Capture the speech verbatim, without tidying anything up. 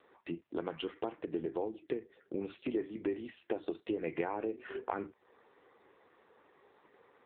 La maggior parte delle volte uno stile liberista sostiene gare anche